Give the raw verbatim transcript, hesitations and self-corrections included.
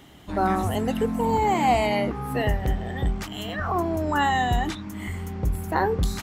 Well, and look at that. Ew. So cute.